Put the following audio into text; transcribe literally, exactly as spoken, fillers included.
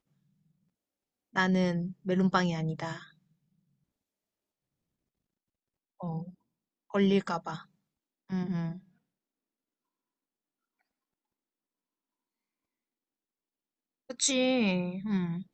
나는 멜론빵이 아니다. 어, 걸릴까 봐. 응, 응. 그치. 응.